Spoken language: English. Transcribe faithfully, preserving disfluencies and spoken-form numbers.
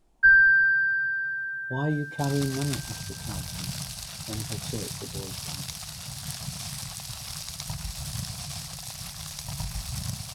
Why are you carrying money? Asked the Titan, when he had searched the boy's bag.